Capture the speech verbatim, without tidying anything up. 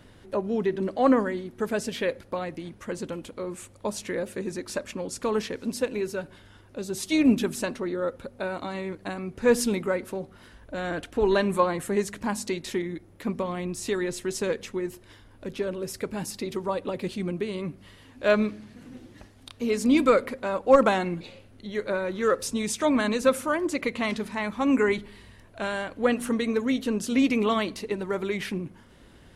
awarded an honorary professorship by the President of Austria for his exceptional scholarship. And certainly as a as a student of Central Europe, uh, I am personally grateful uh, to Paul Lenvai for his capacity to combine serious research with a journalist's capacity to write like a human being. Um, his new book, uh, Orban, uh, Europe's New Strongman, is a forensic account of how Hungary uh, went from being the region's leading light in the revolution